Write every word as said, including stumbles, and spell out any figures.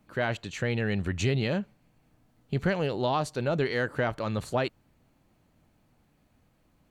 crashed a trainer in Virginia. He apparently lost another aircraft on the flight.